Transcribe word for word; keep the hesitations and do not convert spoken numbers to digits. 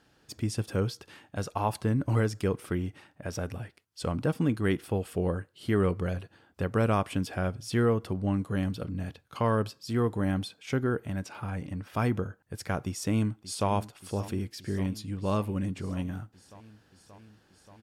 piece of toast as often or as guilt-free as I'd like. So I'm definitely grateful for Hero Bread. Their bread options have zero to one grams of net carbs, zero grams sugar, and it's high in fiber. It's got the same soft, fluffy experience you love when enjoying a